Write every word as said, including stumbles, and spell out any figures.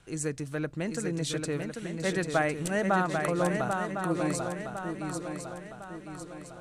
is a developmental is a initiative developmental headed by Nceba Mqolomba, who is